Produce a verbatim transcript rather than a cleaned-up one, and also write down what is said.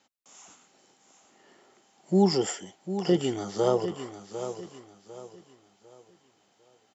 ужасы про динозавров